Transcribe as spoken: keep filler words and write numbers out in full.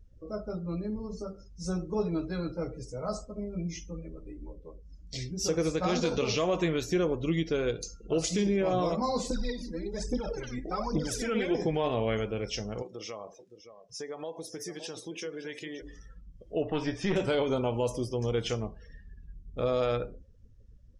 Така но за, за година девета ќе се распадне, ништо нема да има тоа. Сакате да кажете државата инвестира во другите општини, а нормално се да инвестирате и таму инвестирали во Куманово, ајде да речеме, државата, државата. Сега малку специфичен случај бидејќи опозицијата е овде на власт, условно речено.